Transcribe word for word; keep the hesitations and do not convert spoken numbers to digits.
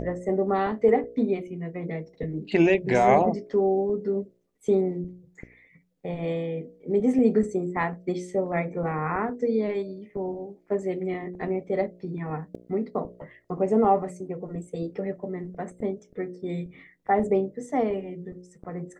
Está sendo uma terapia, assim, na verdade, para mim. Que Desligo legal. de tudo, sim. É, me desligo, assim, sabe? Deixo o celular de lado e aí vou fazer minha, a minha terapia lá. Muito bom. Uma coisa nova, assim, que eu comecei, que eu recomendo bastante, porque faz bem pro cérebro, você pode